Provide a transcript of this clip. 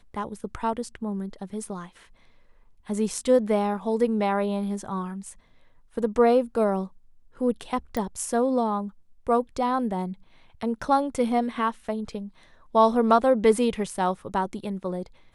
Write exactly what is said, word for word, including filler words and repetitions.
that was the proudest moment of his life, as he stood there holding Mary in his arms, for the brave girl, who had kept up so long, broke down then, and clung to him half fainting, while her mother busied herself about the invalid,